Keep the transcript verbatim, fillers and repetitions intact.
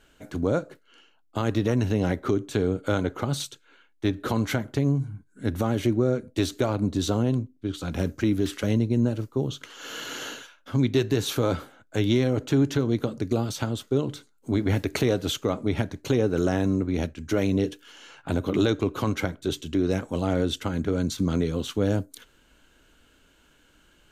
to work. I did anything I could to earn a crust, did contracting, advisory work, did garden design, because I'd had previous training in that, of course. And we did this for a year or two till we got the glass house built. We, we had to clear the scrub, we had to clear the land, we had to drain it, and I've got local contractors to do that while I was trying to earn some money elsewhere.